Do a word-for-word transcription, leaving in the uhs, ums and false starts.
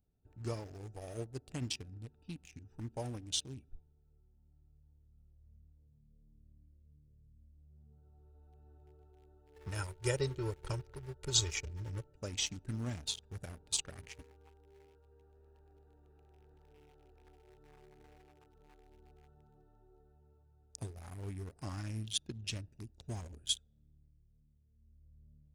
go of all the tension that keeps you from falling asleep. Now get into a comfortable position in a place you can rest without distraction. Allow your eyes to gently close.